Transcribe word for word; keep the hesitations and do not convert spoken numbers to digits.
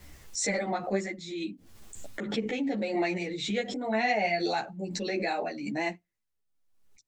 se era uma coisa de... Porque tem também uma energia que não é muito legal ali, né?